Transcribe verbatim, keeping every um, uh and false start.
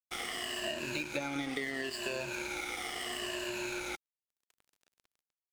deep down in there is the